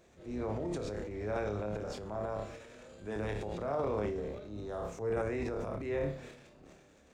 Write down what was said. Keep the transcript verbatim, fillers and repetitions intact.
Ha habido muchas actividades durante la semana de la Expo Prado y, y afuera de ello también.